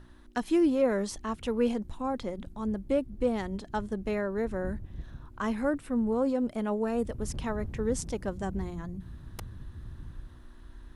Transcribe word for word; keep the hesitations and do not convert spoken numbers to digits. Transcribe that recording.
A few years after we had parted on the big bend of the Bear River, I heard from William in a way that was characteristic of the man.